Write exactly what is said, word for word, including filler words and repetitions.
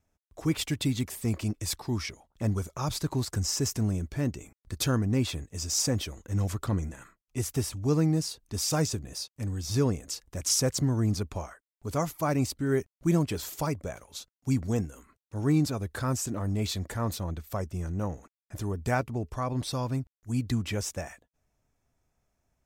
Quick strategic thinking is crucial, and with obstacles consistently impending, determination is essential in overcoming them. It's this willingness, decisiveness, and resilience that sets Marines apart. With our fighting spirit, we don't just fight battles, we win them. Marines are the constant our nation counts on to fight the unknown, and through adaptable problem solving, we do just that.